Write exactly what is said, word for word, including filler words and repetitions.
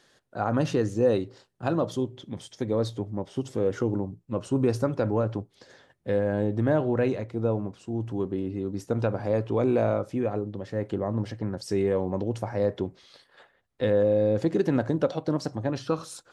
آه، ماشيه ازاي؟ هل مبسوط؟ مبسوط في جوازته؟ مبسوط في شغله؟ مبسوط بيستمتع بوقته؟ آه، دماغه رايقه كده ومبسوط وبي- وبيستمتع بحياته، ولا في عنده مشاكل وعنده مشاكل نفسيه ومضغوط في حياته؟ آه، فكره انك انت تحط نفسك مكان الشخص